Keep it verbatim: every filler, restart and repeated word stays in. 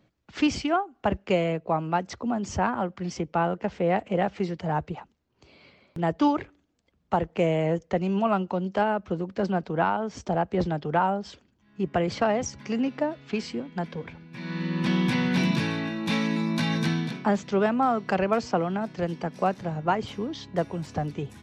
Fisio perquè quan vaig començar el principal que feia era fisioteràpia. Natur perquè tenim molt en compte productes naturals, teràpies naturals, i per això és Clínica Fisio Natur. Ens trobem al carrer Barcelona trenta-quatre Baixos de Constantí.